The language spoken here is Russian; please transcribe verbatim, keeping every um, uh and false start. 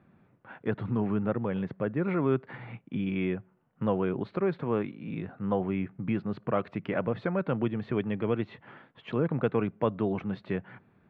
эту новую нормальность поддерживают, и новые устройства, и новые бизнес-практики. Обо всем этом будем сегодня говорить с человеком, который по должности